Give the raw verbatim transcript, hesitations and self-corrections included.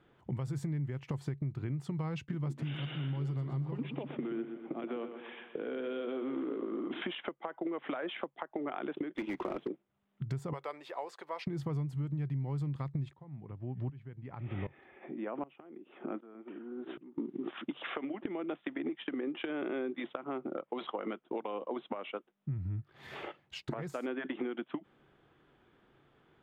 Und was ist in den Wertstoffsäcken drin zum Beispiel, was die Ratten und Mäuse dann anbauen? Kunststoffmüll, also äh, Fischverpackungen, Fleischverpackungen, alles Mögliche quasi. Das aber dann nicht ausgewaschen ist, weil sonst würden ja die Mäuse und Ratten nicht kommen, oder wodurch werden die angelockt? Ja, wahrscheinlich. Also ich vermute mal, dass die wenigsten Menschen die Sache ausräumen oder auswaschen. Mhm. Stress. Was dann natürlich nur dazu